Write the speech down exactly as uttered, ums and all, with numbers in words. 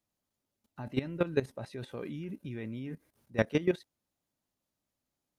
Atiendo el despacioso ir y venir de aquellos